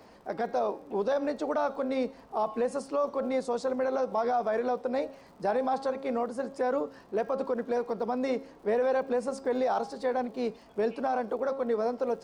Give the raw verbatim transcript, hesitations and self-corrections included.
గత ఉదయం నుంచి కూడా కొన్ని ప్లేసెస్లో కొన్ని సోషల్ మీడియాలో బాగా వైరల్ అవుతున్నాయి. జానీ మాస్టర్కి నోటీసులు ఇచ్చారు, లేకపోతే కొన్ని ప్లే కొంతమంది వేరే వేరే ప్లేసెస్కి వెళ్ళి అరెస్ట్ చేయడానికి వెళ్తున్నారంటూ కూడా కొన్ని వదంతులు